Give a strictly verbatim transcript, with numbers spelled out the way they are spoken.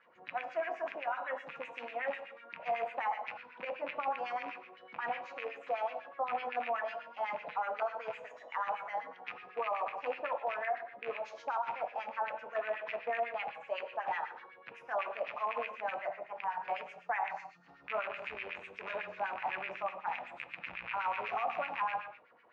What services we offer to seniors is that they can phone in on a Tuesday, phone in the morning, and our lovely assistant Allison will take their order, we will shop it, and have it delivered the very next day for them. So they always know that they can have nice, fresh groceries delivered to them at a reasonable price. Uh, we also have